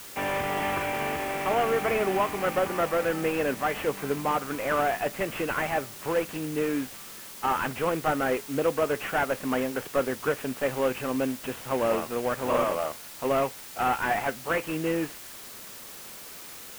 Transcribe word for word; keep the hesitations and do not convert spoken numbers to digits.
Hello everybody and welcome to My Brother, My Brother and Me, an advice show for the modern era. Attention, I have breaking news. Uh, I'm joined by my middle brother Travis and my youngest brother Griffin. Say hello, gentlemen. Just hello. hello. The word hello. Hello. Hello. hello. Uh, I have breaking news.